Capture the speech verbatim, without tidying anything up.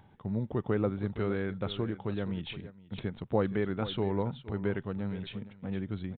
Comunque quella ad esempio de, da soli o con gli amici, nel senso puoi bere da solo, puoi bere con gli amici, meglio di così.